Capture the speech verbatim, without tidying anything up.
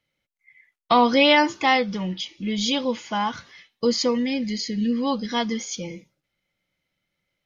On réinstalle donc le gyrophare au sommet de ce nouveau gratte-ciel.